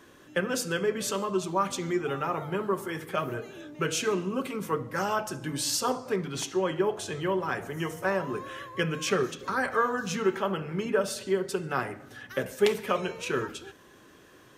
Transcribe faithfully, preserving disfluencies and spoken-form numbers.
And listen, there may be some others watching me that are not a member of Faith Covenant, but you're looking for God to do something to destroy yokes in your life, in your family, in the church. I urge you to come and meet us here tonight at Faith Covenant Church.